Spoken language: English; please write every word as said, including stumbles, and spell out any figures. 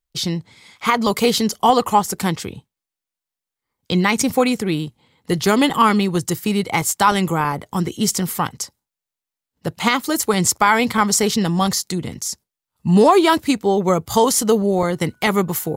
had locations all across the country. In nineteen forty-three, the German army was defeated at Stalingrad on the Eastern Front. The pamphlets were inspiring conversation amongst students. More young people were opposed to the war than ever before.